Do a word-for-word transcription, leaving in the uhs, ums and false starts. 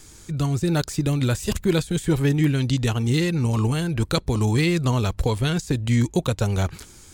Dans un accident de la circulation survenu lundi dernier, non loin de Kapoloé, dans la province du Haut-Katanga.